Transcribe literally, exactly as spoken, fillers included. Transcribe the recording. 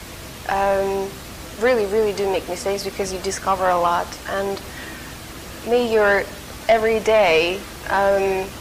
um, really, really do make mistakes because you discover a lot, and may your every day um,